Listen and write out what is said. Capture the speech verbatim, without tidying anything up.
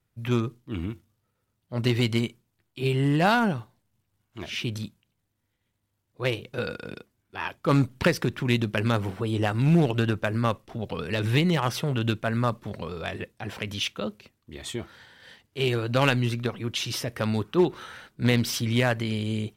deux mmh. en D V D. Et là, ouais. j'ai dit, ouais, euh, bah, comme presque tous les De Palma, vous voyez l'amour de De Palma pour euh, la vénération de De Palma pour euh, Al- Alfred Hitchcock. Bien sûr. Et euh, dans la musique de Ryuichi Sakamoto, même s'il y a des,